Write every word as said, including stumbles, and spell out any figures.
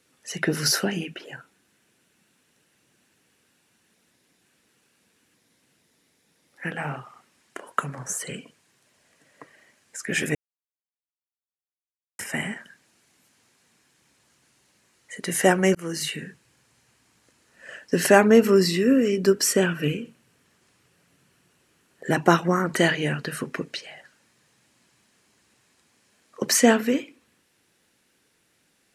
c'est que vous soyez bien. Alors, pour commencer, ce que je vais faire, c'est de fermer vos yeux. De fermer vos yeux et d'observer la paroi intérieure de vos paupières. Observez